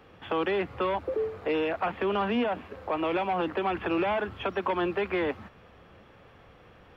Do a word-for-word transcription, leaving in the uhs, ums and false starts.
Sobre esto, eh, hace unos días, cuando hablamos del tema del celular, yo te comenté que